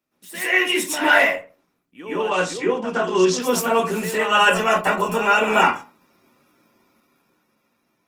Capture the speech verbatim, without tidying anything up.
先日前、要は塩豚と牛の下の燻製が始まったことがあるが、